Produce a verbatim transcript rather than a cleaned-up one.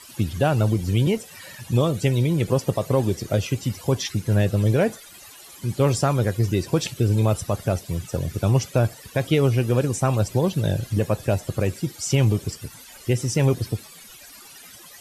спич, да, она будет звенеть, но, тем не менее, просто потрогать, ощутить, хочешь ли ты на этом играть. То же самое, как и здесь. Хочешь ли ты заниматься подкастами в целом? Потому что, как я уже говорил, самое сложное для подкаста пройти в семь выпусков. Если семь выпусков